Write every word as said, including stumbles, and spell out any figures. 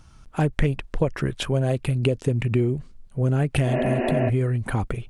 I paint portraits when I can get them to do. When I can't, I come here and copy.